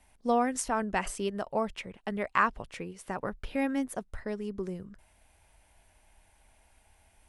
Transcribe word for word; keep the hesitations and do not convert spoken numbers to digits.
Lawrence found Bessie in the orchard under apple trees that were pyramids of pearly bloom.